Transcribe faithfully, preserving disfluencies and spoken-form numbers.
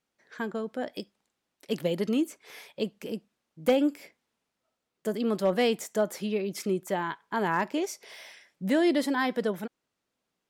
gaan kopen? Ik, ik weet het niet. Ik, ik denk dat iemand wel weet dat hier iets niet uh, aan de haak is. Wil je dus een iPad of een